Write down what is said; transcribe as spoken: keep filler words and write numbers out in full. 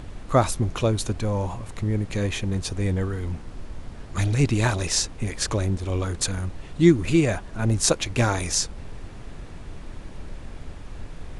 Craftsman closed the door of communication into the inner room. "My Lady Alice," he exclaimed in a low tone. "You here, and in such a guise!"